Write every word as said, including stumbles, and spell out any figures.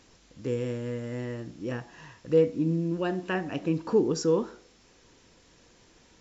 then ya then in one time I can cook also